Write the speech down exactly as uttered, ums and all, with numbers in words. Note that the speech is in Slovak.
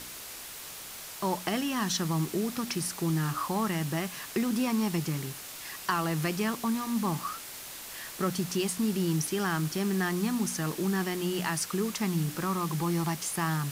O Eliášovom útočisku na Chorebe ľudia nevedeli, ale vedel o ňom Boh. Proti tiesnivým silám temna nemusel unavený a skľúčený prorok bojovať sám.